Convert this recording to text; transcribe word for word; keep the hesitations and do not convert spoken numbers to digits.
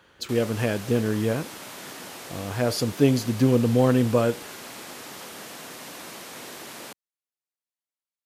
We haven't had dinner yet. Uh, have some things to do in the morning, but